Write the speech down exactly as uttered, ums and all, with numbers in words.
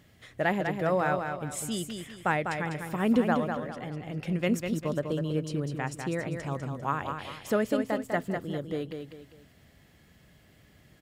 that I had to go out and seek by trying to find developers and, and convince people that they needed to invest here and tell them why. So I think that's definitely a big